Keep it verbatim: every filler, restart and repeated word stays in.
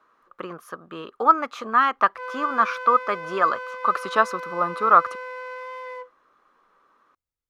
принцип «бей», он начинает активно что-то делать. Как сейчас вот волонтеры активно